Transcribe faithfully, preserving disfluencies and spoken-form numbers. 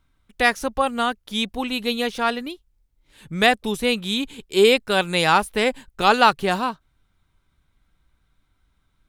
Tax भरना की भुल्ली गेइयां, शालिनी? में तुसें गी एह् करने आस्तै कल्ल आखेआ हा।